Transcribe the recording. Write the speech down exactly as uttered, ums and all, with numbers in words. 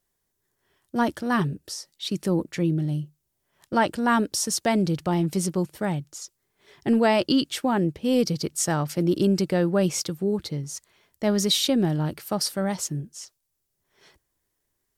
Like lamps, she thought dreamily, like lamps suspended by invisible threads, and where each one peered at itself in the indigo waste of waters, there was a shimmer like phosphorescence.